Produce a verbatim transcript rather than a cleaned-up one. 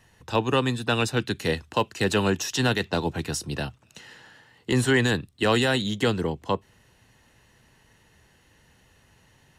더불어민주당을 설득해 법 개정을 추진하겠다고 밝혔습니다. 인수위는 여야 이견으로 법